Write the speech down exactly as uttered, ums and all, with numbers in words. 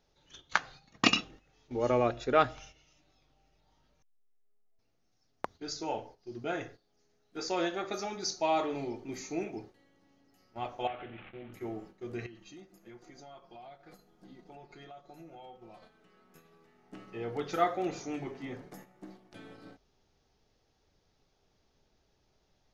Bora lá tirar? Pessoal, tudo bem? Pessoal, a gente vai fazer um disparo no, no chumbo. Uma placa de chumbo que eu, que eu derreti. Aí eu fiz uma placa e coloquei lá como um alvo lá. É, eu vou tirar com o chumbo aqui.